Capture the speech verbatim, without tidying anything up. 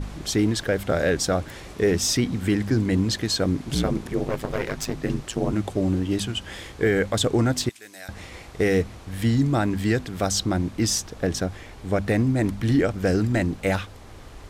sceneskrifter, altså øh, se hvilket menneske, som, som jo refererer til den tornekronede Jesus. Øh, og så undertitlen er øh, Wie man wird, was man ist, altså hvordan man bliver, hvad man er.